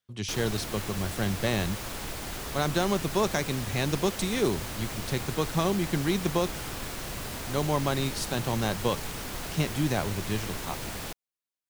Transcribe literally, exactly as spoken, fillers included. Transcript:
to share this book with my friend Ben. When I'm done with the book, I can hand the book to you. You can take the book home, you can read the book. No more money spent on that book. Can't do that with a digital copy.